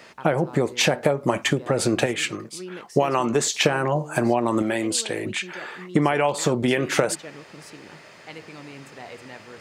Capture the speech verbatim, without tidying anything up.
I hope you'll check out my two presentations, one on this channel and one on the main stage. You might also be interested. Anything on the internet is never